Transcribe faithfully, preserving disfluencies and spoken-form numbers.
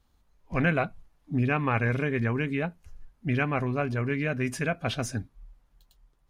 Honela, Miramar Errege Jauregia Miramar Udal Jauregia deitzera pasa zen.